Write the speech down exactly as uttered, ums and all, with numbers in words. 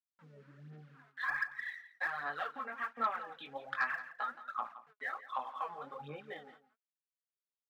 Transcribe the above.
อืมค่ะอ่าแล้วคุณพักนอนกี่โมงคะตอนขอเดี๋ยวขอข้อมูลตรงนี้นิดหนึ่ง